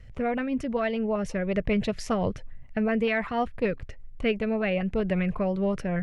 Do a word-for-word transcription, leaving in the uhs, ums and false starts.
Throw them into boiling water with a pinch of salt, and when they are half cooked, take them away and put them in cold water.